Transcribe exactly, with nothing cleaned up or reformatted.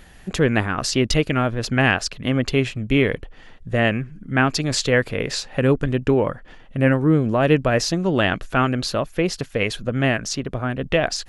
Entering the house, he had taken off his mask and imitation beard. Then, mounting a staircase, had opened a door, and in a room lighted by a single lamp found himself face to face with a man seated behind a desk.